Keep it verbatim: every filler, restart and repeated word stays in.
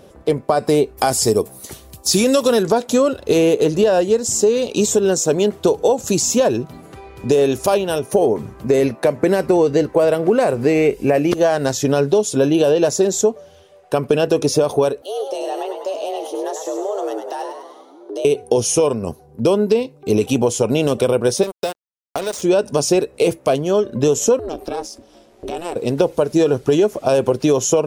empate a cero. Siguiendo con el básquetbol, eh, el día de ayer se hizo el lanzamiento oficial del Final Four, del campeonato del cuadrangular de la Liga Nacional dos, la Liga del Ascenso, campeonato que se va a jugar íntegramente en el Gimnasio Monumental de Osorno, donde el equipo osornino que representa a la ciudad va a ser Español de Osorno, tras ganar en dos partidos los playoffs a Deportivo Osorno